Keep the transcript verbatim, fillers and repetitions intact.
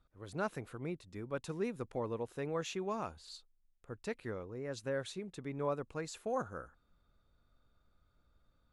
There was nothing for me to do but to leave the poor little thing where she was, particularly as there seemed to be no other place for her.